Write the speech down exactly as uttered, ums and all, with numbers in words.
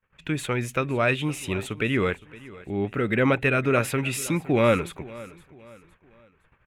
instituições estaduais de ensino superior. O programa terá duração de cinco anos, com